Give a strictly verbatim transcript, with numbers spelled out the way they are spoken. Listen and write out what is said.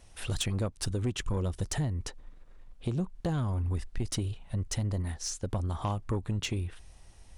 Fluttering up to the ridgepole of the tent, he looked down with pity and tenderness upon the heartbroken chief.